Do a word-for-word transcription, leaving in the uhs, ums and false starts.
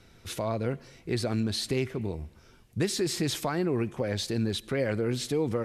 Father is unmistakable. This is his final request in this prayer. There is still verse